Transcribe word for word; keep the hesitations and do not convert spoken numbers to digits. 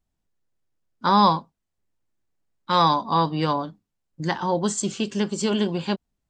اه اه اه بيقعد. لا هو بصي في كليب كتير يقول لك بيحب